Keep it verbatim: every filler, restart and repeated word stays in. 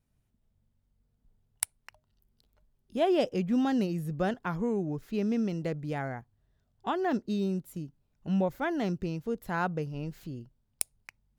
Yɛyɛ adwuma na edziban ahorow wɔ fie memenda biara. Ɔnam iyi nti, mbofra na mpanyimfo taa ba hɛn fie.